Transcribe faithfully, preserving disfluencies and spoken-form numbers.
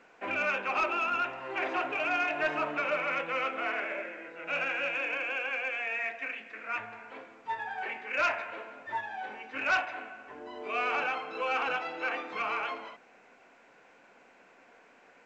Voilà, voilà,